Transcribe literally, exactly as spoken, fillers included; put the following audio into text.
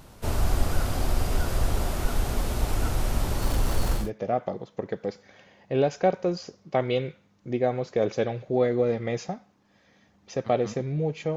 de Terápagos, porque pues en las cartas también, digamos que al ser un juego de mesa, se parece mucho